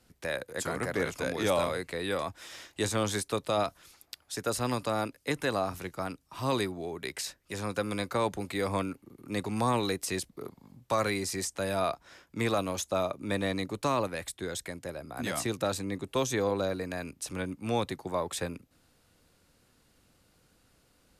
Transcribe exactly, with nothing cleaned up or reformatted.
ekan kerran, jos muistaa joo. oikein. Joo. Ja se on siis tota, sitä sanotaan Etelä-Afrikan Hollywoodiksi. Ja se on tämmöinen kaupunki, johon niin kuin mallit siis Pariisista ja Milanosta menee niin kuin talveksi työskentelemään. Et siltä on niin kuin tosi oleellinen semmoinen muotikuvauksen